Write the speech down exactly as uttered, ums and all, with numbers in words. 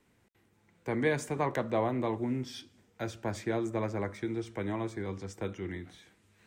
També ha estat al capdavant d'alguns especials de les eleccions espanyoles i dels Estats Units.